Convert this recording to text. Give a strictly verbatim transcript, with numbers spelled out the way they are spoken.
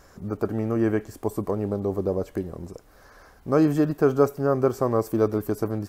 determinuje, w jaki sposób oni będą wydawać pieniądze. No i wzięli też Justina Andersona z Philadelphia